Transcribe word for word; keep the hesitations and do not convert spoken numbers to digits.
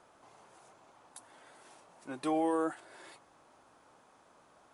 And the door